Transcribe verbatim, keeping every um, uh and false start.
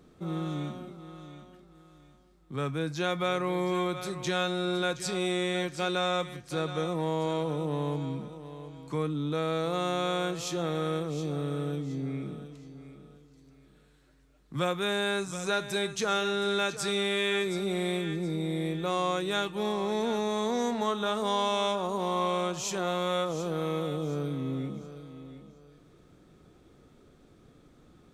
وبجبروت جلتي قلبت بهم كل شيء وبعزتك التي لا يقوم لها شيء